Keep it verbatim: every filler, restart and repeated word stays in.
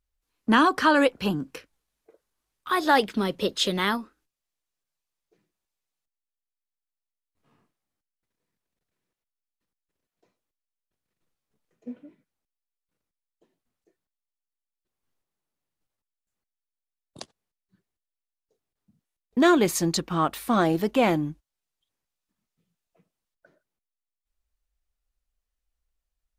Now colour it pink. I like my picture now. Now listen to part five again.